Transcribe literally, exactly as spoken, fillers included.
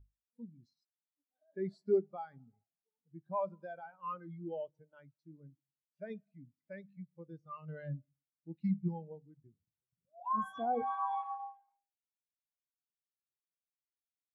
Please. They stood by me. Because of that, I honor you all tonight, too. And thank you. Thank you for this honor. And we'll keep doing what we're doing. Let's start.